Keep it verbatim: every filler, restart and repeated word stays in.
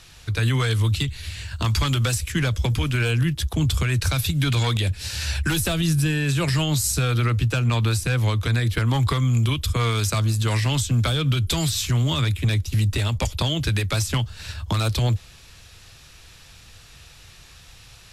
Retailleau a évoqué un point de bascule à propos de la lutte contre les trafics de drogue. Le service des urgences de l'hôpital Nord-de-Sèvres connaît actuellement, comme d'autres services d'urgence, une période de tension avec une activité importante et des patients en attente